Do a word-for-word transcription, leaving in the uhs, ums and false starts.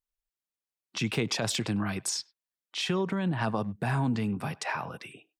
G K Chesterton writes, "Children have abounding vitality.